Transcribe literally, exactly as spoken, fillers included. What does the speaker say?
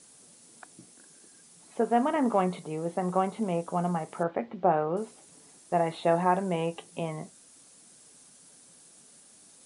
So then what I'm going to do is I'm going to make one of my perfect bows that I show how to make in